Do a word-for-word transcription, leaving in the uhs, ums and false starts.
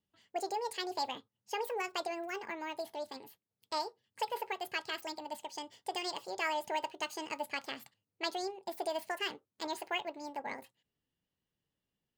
would you do me a tiny favor? Show me some love by doing one or more of these three things. A. Click the support this podcast link in the description to donate a few dollars toward the production of this podcast. My dream is to do this full time, and your support would mean the world.